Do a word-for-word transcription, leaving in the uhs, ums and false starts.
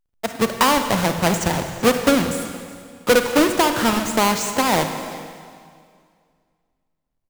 without the high price tag with Quince. Go to quince dot com slash style